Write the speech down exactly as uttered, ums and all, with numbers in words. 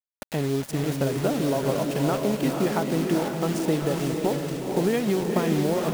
and you will simply select the logger option. Now in case you happen to unsave that info, over here you will find more